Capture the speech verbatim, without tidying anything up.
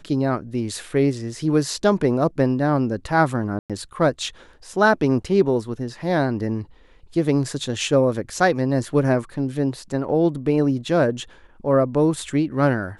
Speaking out these phrases, he was stumping up and down the tavern on his crutch, slapping tables with his hand, and giving such a show of excitement as would have convinced an Old Bailey judge or a Bow Street runner.